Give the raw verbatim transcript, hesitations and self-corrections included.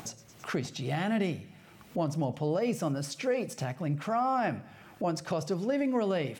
Christianity wants more police on the streets tackling crime, wants cost of living relief,